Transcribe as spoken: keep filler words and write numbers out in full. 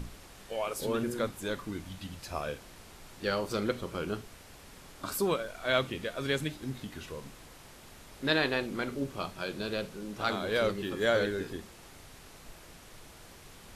Boah, das finde ich jetzt gerade sehr cool. Wie digital. Ja, auf seinem Laptop halt, ne? Ach so, ja, okay. Der, also der ist nicht im Krieg gestorben. Nein, nein, nein, mein Opa halt, ne? Der hat einen Tagebuch. Ah, ja, okay, ja, okay.